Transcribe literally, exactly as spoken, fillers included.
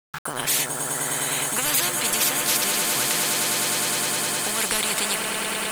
Класс. Глазам пятьдесят четыре года. У Маргариты не...